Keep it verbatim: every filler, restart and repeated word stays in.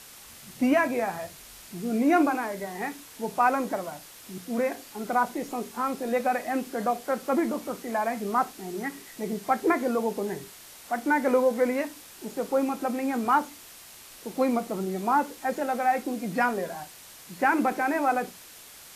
दिया गया है, जो नियम बनाए गए हैं वो पालन करवाए। पूरे अंतर्राष्ट्रीय संस्थान से लेकर एम्स के डॉक्टर, सभी डॉक्टर चिल्ला रहे हैं कि मास्क पहनिए, लेकिन पटना के लोगों को नहीं। पटना के लोगों के लिए उससे कोई मतलब नहीं है, मास्क तो कोई मतलब नहीं है। मास्क ऐसे लग रहा है कि उनकी जान ले रहा है। जान बचाने वाला